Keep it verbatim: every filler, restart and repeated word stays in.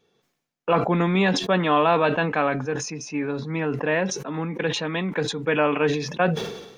L'economia espanyola va tancar l'exercici dos mil tres amb un creixement que supera el registrat